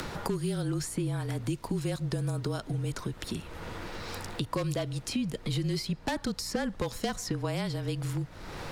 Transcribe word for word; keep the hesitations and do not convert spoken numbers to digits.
courir l'océan à la découverte d'un endroit où mettre pied. Et comme d'habitude, je ne suis pas toute seule pour faire ce voyage avec vous.